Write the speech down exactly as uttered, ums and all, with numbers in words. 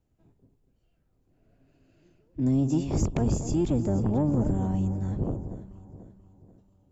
найди спасти рядового райана.